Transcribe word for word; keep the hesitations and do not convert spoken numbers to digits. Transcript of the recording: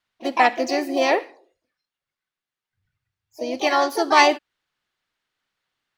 the packages here. So you can also buy